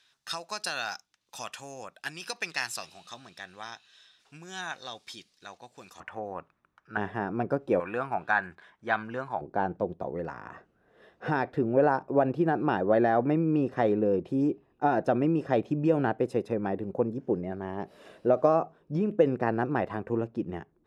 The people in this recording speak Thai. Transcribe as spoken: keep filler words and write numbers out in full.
เขาก็จะขอโทษอันนี้ก็เป็นการสอนของเขาเหมือนกันว่าเมื่อเราผิดเราก็ควรขอโทษนะฮะมันก็เกี่ยวเรื่องของการย้ำเรื่องของการตรงต่อเวลาหากถึงเวลาวันที่นัดหมายไว้แล้วไม่มีใครเลยที่เอ่อจะไม่มีใครที่เบี้ยวนัดไปเฉยๆหมายถึงคนญี่ปุ่นเนี่ยนะแล้วก็ยิ่งเป็นการนัดหมายทางธุรกิจเนี่ย